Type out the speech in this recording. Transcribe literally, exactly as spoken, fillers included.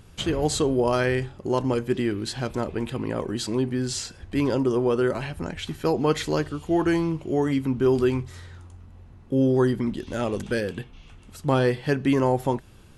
Actually also why a lot of my videos have not been coming out recently, because being under the weather, I haven't actually felt much like recording, or even building, or even getting out of bed. With my head being all funky.